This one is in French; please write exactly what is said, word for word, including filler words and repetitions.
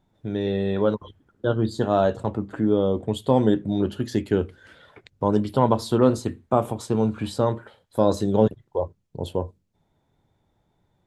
Mais ouais, non, j'espère bien réussir à être un peu plus euh, constant. Mais bon, le truc, c'est que en habitant à Barcelone, c'est pas forcément le plus simple. Enfin, c'est une grande ville, quoi, en soi.